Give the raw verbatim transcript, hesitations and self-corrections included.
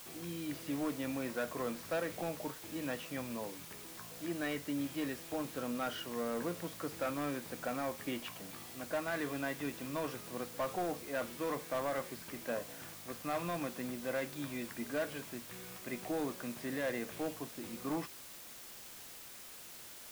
И сегодня мы закроем старый конкурс и начнем новый. И на этой неделе спонсором нашего выпуска становится канал Печкин. На канале вы найдете множество распаковок и обзоров товаров из Китая. В основном это недорогие ю эс би гаджеты, приколы, канцелярия, фокусы, игрушки.